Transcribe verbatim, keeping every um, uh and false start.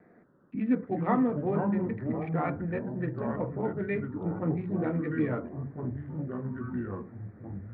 Diese Programme wurden den Mitgliedstaaten letzten Dezember vorgelegt und von diesen dann gewährt.